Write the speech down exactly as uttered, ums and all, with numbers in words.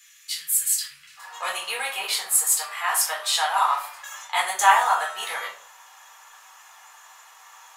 system, or the irrigation system has been shut off, and the dial on the meter